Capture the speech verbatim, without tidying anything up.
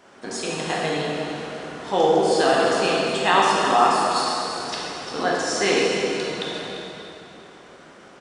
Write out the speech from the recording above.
Doesn't seem to have any holes, so I don't see any calcium blossoms. So let's see.